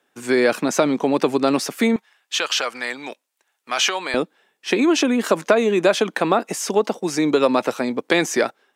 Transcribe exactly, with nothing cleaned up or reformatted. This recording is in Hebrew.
והכנסה ממקומות עבודה נוספים שעכשיו נעלמו. מה שאומר שאמא שלי חוותה ירידה של כמה עשרות אחוזים ברמת החיים בפנסיה,